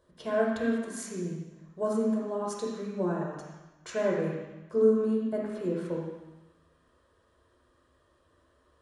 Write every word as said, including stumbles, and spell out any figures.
The character of the sea was in the last degree wild, dreary, gloomy, and fearful.